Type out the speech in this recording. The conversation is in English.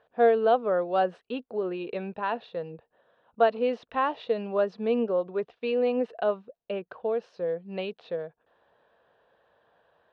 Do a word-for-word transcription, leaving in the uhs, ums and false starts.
Her lover was equally impassioned, but his passion was mingled with feelings of a coarser nature.